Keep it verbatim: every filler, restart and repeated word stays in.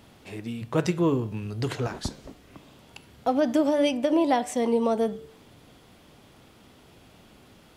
हेरी कतिको दुःख लाग्छ? अब दुःख एकदमै लाग्छ नि। म त